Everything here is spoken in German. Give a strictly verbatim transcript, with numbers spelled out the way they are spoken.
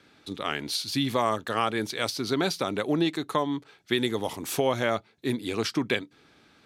zweitausendeins. Sie war gerade ins erste Semester an der Uni gekommen, wenige Wochen vorher in ihre Studenten.